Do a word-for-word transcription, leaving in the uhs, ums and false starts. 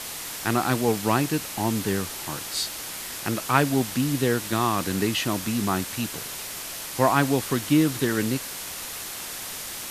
and I will write it on their hearts. And I will be their God, and they shall be my people. For I will forgive their iniquity